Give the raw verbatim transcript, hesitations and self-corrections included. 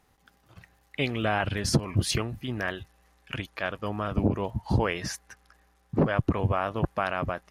En la resolución final, Ricardo Maduro Joest fue aprobado para batir.